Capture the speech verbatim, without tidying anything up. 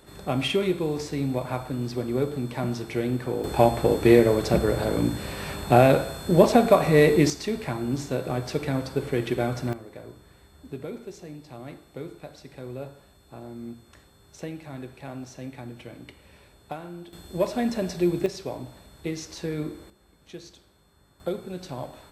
I'm sure you've all seen what happens when you open cans of drink or pop or beer or whatever at home. Uh, what I've got here is two cans that I took out of the fridge about an hour ago. They're both the same type, both Pepsi-Cola, um, same kind of can, same kind of drink. And what I intend to do with this one is to just open the top,